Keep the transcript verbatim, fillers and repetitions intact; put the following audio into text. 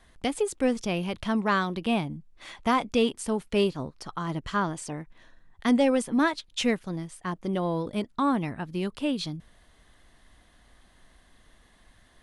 Bessie's birthday had come round again, that date so fatal to Ida Palliser, and there was much cheerfulness at the Knoll in honour of the occasion.